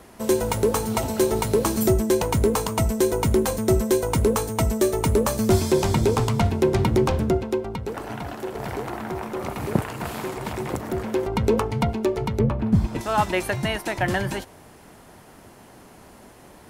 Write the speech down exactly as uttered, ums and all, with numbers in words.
इस वक्त आप देख सकते हैं इसमें कंडेंसेशन